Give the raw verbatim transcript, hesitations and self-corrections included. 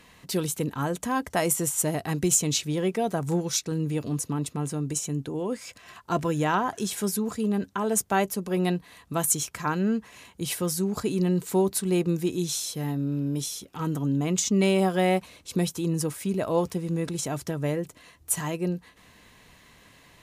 Natürlich den Alltag, da ist es äh, ein bisschen schwieriger, da wursteln wir uns manchmal so ein bisschen durch. Aber ja, ich versuche ihnen alles beizubringen, was ich kann. Ich versuche ihnen vorzuleben, wie ich äh, mich anderen Menschen nähere. Ich möchte ihnen so viele Orte wie möglich auf der Welt zeigen.